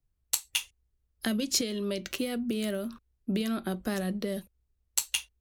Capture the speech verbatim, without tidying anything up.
Abicel med ki abiro bino apar adek.